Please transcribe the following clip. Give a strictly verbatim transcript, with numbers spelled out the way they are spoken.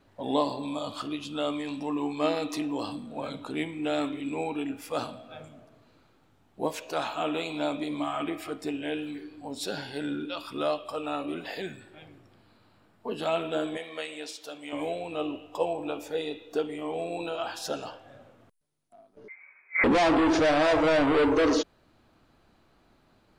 اللهم أخرجنا من ظلمات الوهم وأكرمنا بنور الفهم وافتح علينا بمعرفة العلم وسهل أخلاقنا بالحلم واجعلنا ممن يستمعون القول فيتبعون أحسنه. وبعد فهذا هو الدرس